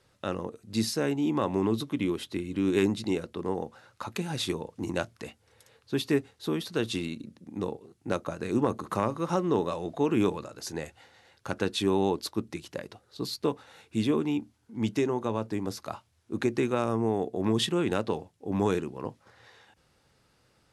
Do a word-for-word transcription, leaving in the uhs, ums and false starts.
あの実際に今ものづくりをしているエンジニアとの架け橋を担って、そしてそういう人たちの中でうまく化学反応が起こるようなですね形を作っていきたいと。そうすると非常に見手の側といいますか受け手側も面白いなと思えるもの、